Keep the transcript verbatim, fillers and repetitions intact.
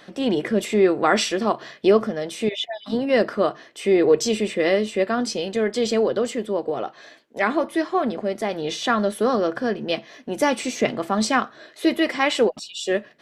地理课去玩石头，也有可能去上音乐课，去我继续学学钢琴，就是这些我都去做过了。然后最后你会在你上的所有的课里面，你再去选个方向。所以最开始我其实